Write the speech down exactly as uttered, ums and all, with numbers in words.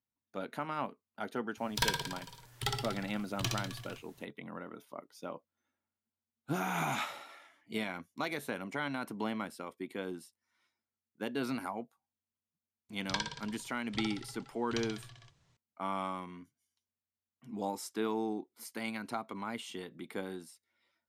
But come out October twenty-fifth, my fucking Amazon Prime special taping or whatever the fuck. So, ah, yeah, like I said, I'm trying not to blame myself because that doesn't help. You know, I'm just trying to be supportive um, while still staying on top of my shit because